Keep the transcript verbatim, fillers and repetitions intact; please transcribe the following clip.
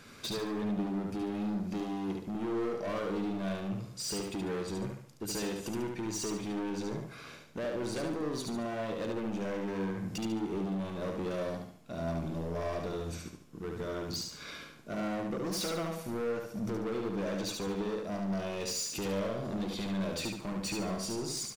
Today we're going to be reviewing the Muir R eighty-nine safety razor. It's a three-piece safety razor that resembles my Edwin Jagger D eighty-nine L B L um, in a lot of regards. Um, but let's start off with the weight of it. I just weighed it on my scale and it came in at two point two ounces.